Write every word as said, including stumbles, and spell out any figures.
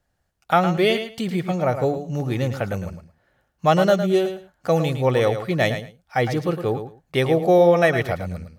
आं बे टिभि फानग्राखौ मुगैनो ओंखारदोंमोन, मानोना बियो गावनि गलायाव फैनाय आइजोफोरखौ देग'ग' नायबाय थादोंमोन।